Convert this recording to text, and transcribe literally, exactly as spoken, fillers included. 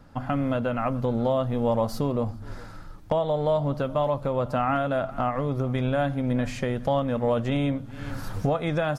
محمدا عبد الله ورسوله قال الله تبارك وتعالى أعوذ بالله من الشيطان الرجيم وإذا